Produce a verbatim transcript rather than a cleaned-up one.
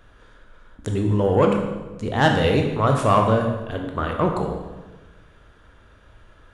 The new lord, the Abbé, my father, and my uncle.